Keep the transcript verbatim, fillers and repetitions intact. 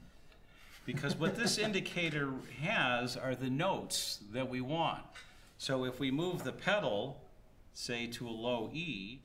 Because what this indicator has are the notes that we want. So if we move the pedal, say to a low E,